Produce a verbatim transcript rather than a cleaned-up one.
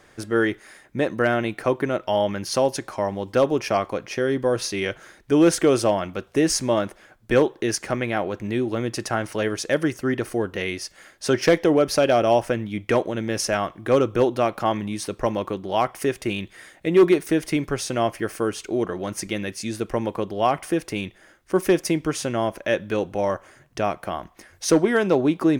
raspberry, mint brownie, coconut almond, salted caramel, double chocolate, cherry barcia. The list goes on, but this month, Built is coming out with new limited time flavors every three to four days. So check their website out often. You don't want to miss out. Go to built dot com and use the promo code locked fifteen and you'll get fifteen percent off your first order. Once again, that's use the promo code locked fifteen for fifteen percent off at built bar dot com. So we're in the weekly